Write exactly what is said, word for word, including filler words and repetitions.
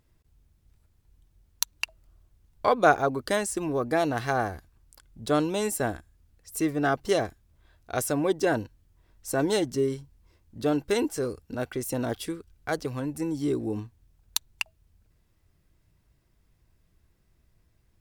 Oba agokansim wɔ Ghana ha a, John Mensa, Stephen Appiah, Asamoah Gyan, Samia Gyei, John Paintel na Christian Atsu agye hɔn din yie wɔ mu.